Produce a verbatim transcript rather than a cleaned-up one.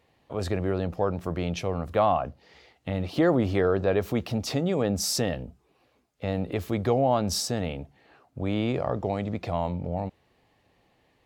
was going to be really important for being children of God. And here we hear that if we continue in sin, and if we go on sinning, we are going to become more